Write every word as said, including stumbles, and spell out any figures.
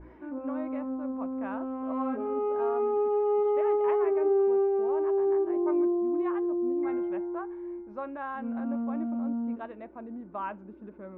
neue Gäste im Podcast. Und ähm, ich stelle euch einmal ganz kurz vor nacheinander. Ich fange mit Julia an, das ist nicht meine Schwester, sondern eine Freundin von uns, die gerade in der Pandemie wahnsinnig viele Filme